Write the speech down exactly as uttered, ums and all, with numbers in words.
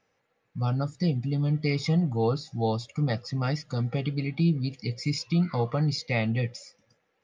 One of the implementation goals was to maximize compatibility with existing open standards.